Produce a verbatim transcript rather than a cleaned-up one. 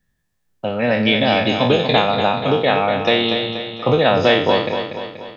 Ừ, nên là nhìn á hả, thì không biết cái nào là giá, không biết cái nào là cây không biết cái nào là dây của